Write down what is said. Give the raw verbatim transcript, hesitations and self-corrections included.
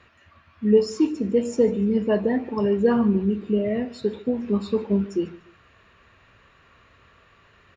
Le site d'essai du Nevada pour les armes nucléaires se trouve dans ce comté.